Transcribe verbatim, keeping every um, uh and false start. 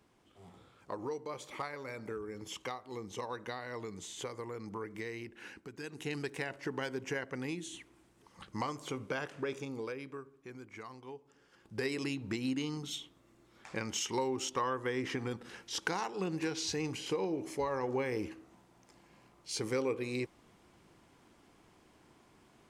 a robust Highlander in Scotland's Argyll and Sutherland Brigade, but then came the capture by the Japanese, months of back-breaking labor in the jungle, daily beatings, and slow starvation, and Scotland just seemed so far away. Civility